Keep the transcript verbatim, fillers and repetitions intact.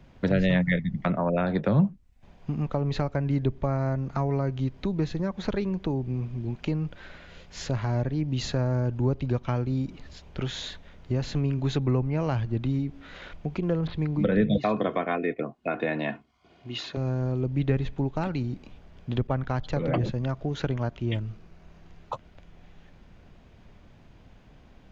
Misalnya yang kayak di depan aula gitu. Mhm, kalau misalkan di depan aula gitu biasanya aku sering tuh, mungkin sehari bisa dua tiga kali, terus ya seminggu sebelumnya lah, jadi mungkin dalam seminggu itu Berarti total bisa, berapa kali tuh latihannya? bisa lebih dari sepuluh kali. Di depan kaca tuh Sepuluh kali. biasanya aku sering latihan.